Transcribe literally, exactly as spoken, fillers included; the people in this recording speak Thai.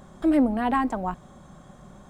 ทำไมมึงหน้าด้านจังวะ